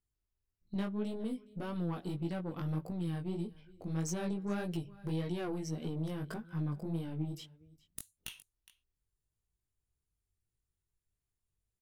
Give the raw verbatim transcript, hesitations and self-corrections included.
Nabulime baamuwa ebirabo amakumi abiri ku mazaalibwa ge bwe yali aweza emyaka amakumi abiri.